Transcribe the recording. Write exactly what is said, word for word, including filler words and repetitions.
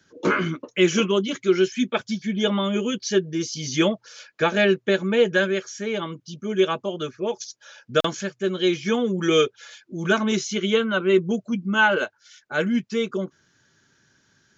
Et je dois dire que je suis particulièrement heureux de cette décision, car elle permet d'inverser un petit peu les rapports de force dans certaines régions où, le, où l'armée syrienne avait beaucoup de mal à lutter contre